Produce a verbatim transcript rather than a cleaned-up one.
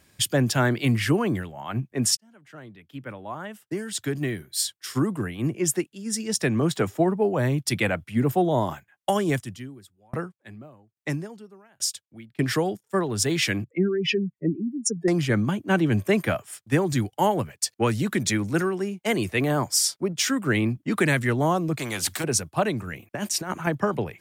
Spend time enjoying your lawn instead of trying to keep it alive? There's good news. TruGreen is the easiest and most affordable way to get a beautiful lawn. All you have to do is water and mow, and they'll do the rest. Weed control, fertilization, aeration, and even some things you might not even think of. They'll do all of it, while you can do literally anything else. With TruGreen, you can have your lawn looking as good as a putting green. That's not hyperbole.